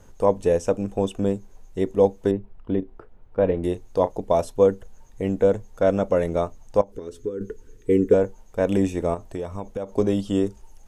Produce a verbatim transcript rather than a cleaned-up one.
तो आप जैसे अपने फ़ोन में ऐप लॉक पे क्लिक करेंगे तो आपको पासवर्ड एंटर करना पड़ेगा। तो आप पासवर्ड एंटर कर लीजिएगा। तो यहाँ पे आपको देखिए